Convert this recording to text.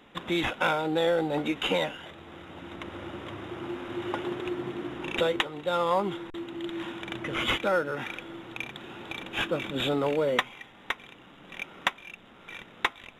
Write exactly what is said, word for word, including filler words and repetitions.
Put these on there, and then you can't tighten them down because the starter stuff is in the way.